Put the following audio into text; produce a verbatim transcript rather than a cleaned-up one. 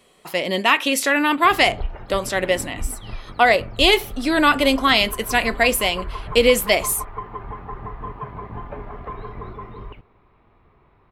And in that case, start a nonprofit. Don't start a business. All right. If you're not getting clients, it's not your pricing. It is this.